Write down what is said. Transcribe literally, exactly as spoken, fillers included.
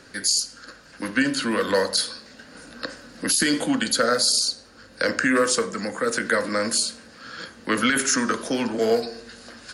It's we've been through a lot. We've seen coup d'etats and periods of democratic governance. We've lived through the Cold War,